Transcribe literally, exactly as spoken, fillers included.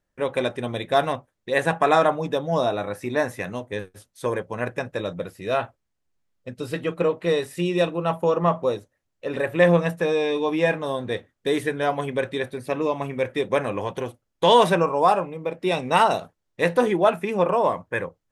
Creo que latinoamericano, esa palabra muy de moda, la resiliencia, ¿no? Que es sobreponerte ante la adversidad. Entonces yo creo que sí, de alguna forma, pues el reflejo en este gobierno donde te dicen, le vamos a invertir esto en salud, vamos a invertir, bueno, los otros, todos se lo robaron, no invertían nada. Estos igual fijo roban, pero